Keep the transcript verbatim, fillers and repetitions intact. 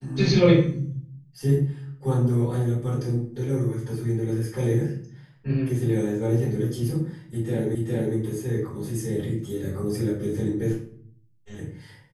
Sí, sí lo vi. ¿sí? Cuando hay una parte donde la bruja está subiendo las escaleras, Ujú. que se le va desvaneciendo el hechizo, literalmente, literalmente se ve como si se derritiera, como si la piel se le empezara.